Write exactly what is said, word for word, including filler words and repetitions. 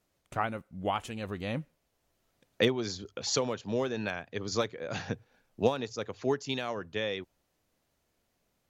kind of watching every game? It was so much more than that. It was like, uh, one, it's like a fourteen-hour day.